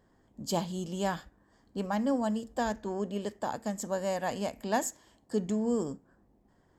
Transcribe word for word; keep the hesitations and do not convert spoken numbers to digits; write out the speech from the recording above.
jahiliyah, di mana wanita tu diletakkan sebagai rakyat kelas kedua.